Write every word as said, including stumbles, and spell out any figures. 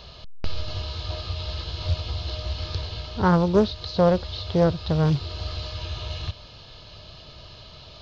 август сорок четвёртого